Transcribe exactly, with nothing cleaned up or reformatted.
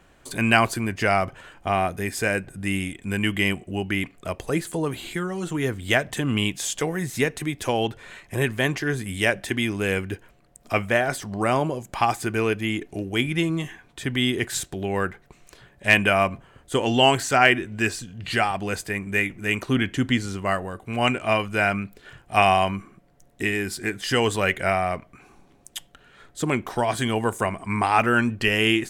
announcing the job, uh, they said the the new game will be a place full of heroes we have yet to meet, stories yet to be told, and adventures yet to be lived. A vast realm of possibility waiting to be explored. And um, so alongside this job listing, they, they included two pieces of artwork. One of them um, is, it shows like uh, someone crossing over from modern day